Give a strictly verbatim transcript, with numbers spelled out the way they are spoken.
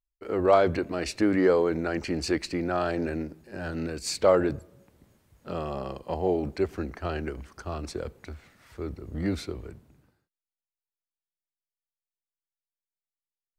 arrived at my studio in nineteen sixty-nine, and, and it started uh, a whole different kind of concept for the use of it.